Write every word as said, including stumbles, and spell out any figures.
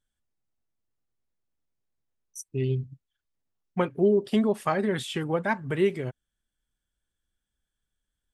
Sim. Mano, o King of Fighters chegou a dar briga.